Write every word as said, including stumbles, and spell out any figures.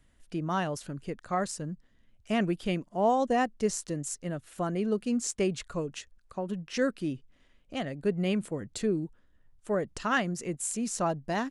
fifty miles from Kit Carson, and we came all that distance in a funny-looking stagecoach called a jerky, and a good name for it, too, for at times it seesawed back